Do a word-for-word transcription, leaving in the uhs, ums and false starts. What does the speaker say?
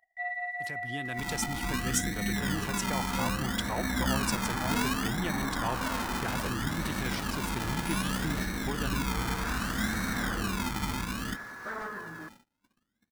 etablieren, damit das nicht vergessen wird. Und ähnlich hat sich auch Hartmut Traub geäußert, sein Onkel Benjamin Traub, der hat einen Jugendlichen der Schizophrenie gelitten, wurde dann